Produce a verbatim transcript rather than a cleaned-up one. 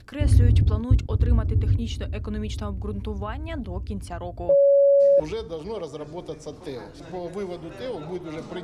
Підкреслюють, планують отримати технічно-економічне обґрунтування до кінця року. Уже должно разработаться ТЭО. По выводу ТЭО будет уже принято